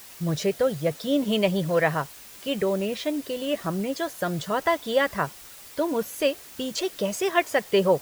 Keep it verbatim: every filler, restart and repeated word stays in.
मुझे तो यकीन ही नहीं हो रहा कि डोनेशन के लिए हमने जो समझौता किया था, तुम उससे पीछे कैसे हट सकते हो।